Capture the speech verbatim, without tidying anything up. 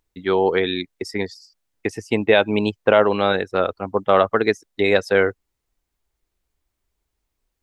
yo el que se, que se siente a administrar una de esas transportadoras para que se llegue a ser